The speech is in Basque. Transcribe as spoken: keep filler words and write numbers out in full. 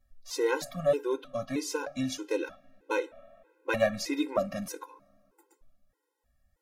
Zehaztu nahi dut Oteiza hil zutela, bai, baina bizirik mantentzeko.